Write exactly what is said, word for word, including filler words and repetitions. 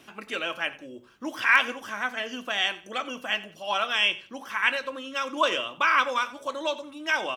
มันเกี่ยวอะไรกับแฟนกูลูกค้าคือลูกค้าแฟนคือแฟนกูรับมือแฟนกูพอแล้วไงลูกค้าเนี่ยต้องมีงี่เง่าด้วยเหรอบ้าปะวะทุกคนทั้งโลกต้องงี่เง่าเหรอ